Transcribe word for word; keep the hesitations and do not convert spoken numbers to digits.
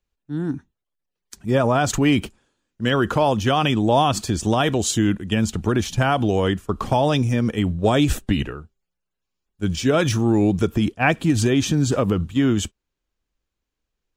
Mm. Yeah, last week, you may recall, Johnny lost his libel suit against a British tabloid for calling him a wife-beater. The judge ruled that the accusations of abuse